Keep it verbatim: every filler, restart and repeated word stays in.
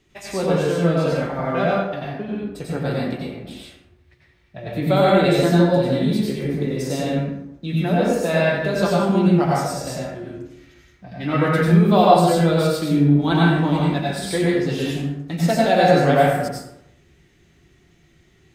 Guess what the zeros are part of and to prevent damage. If you've already assembled and used your previous sim, you've noticed that it does a homing process at boot. In order to move all zeros to one endpoint at a straight position and set that as a reference.